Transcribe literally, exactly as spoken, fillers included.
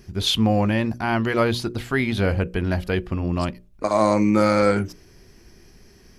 this morning and realised that the freezer had been left open all night. Oh no.